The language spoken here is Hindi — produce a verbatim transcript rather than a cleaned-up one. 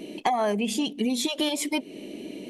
अ, ऋषि ऋषिकेश भी